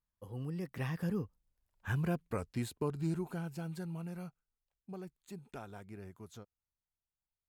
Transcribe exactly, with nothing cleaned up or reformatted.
बहुमूल्य ग्राहकहरू हाम्रा प्रतिस्पर्धीहरू कहाँ जान्छन् भनेर मलाई चिन्ता लागिरहेको छ।